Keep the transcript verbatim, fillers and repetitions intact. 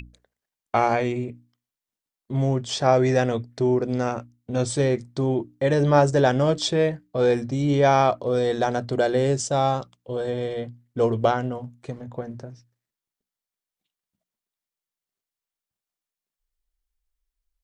Hay mucha vida nocturna. No sé, ¿tú eres más de la noche o del día o de la naturaleza o de lo urbano? ¿Qué me cuentas?